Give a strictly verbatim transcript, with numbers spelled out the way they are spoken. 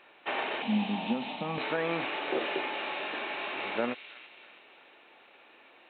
Maybe just something. Then